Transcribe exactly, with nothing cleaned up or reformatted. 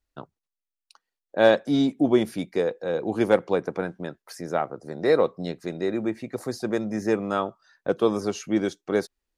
Não. Uh, e o Benfica, uh, o River Plate aparentemente precisava de vender, ou tinha que vender, e o Benfica foi sabendo dizer não a todas as subidas de preço